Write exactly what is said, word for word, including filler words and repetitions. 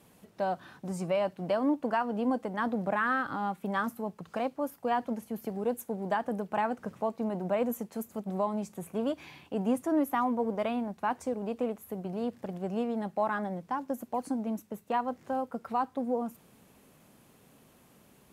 да живеят отделно, тогава да имат една добра а, финансова подкрепа, с която да си осигурят свободата да правят каквото им е добре и да се чувстват доволни и щастливи. Единствено и само благодарение на това, че родителите са били предвидливи на по-ранен етап, да започнат да им спестяват а, каквато